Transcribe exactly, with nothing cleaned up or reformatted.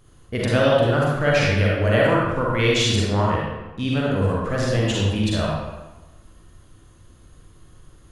It developed enough pressure to get whatever appropriations it wanted, even over a presidential veto.